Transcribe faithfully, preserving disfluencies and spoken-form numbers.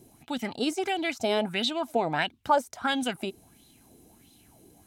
with an easy-to-understand visual format plus tons of features.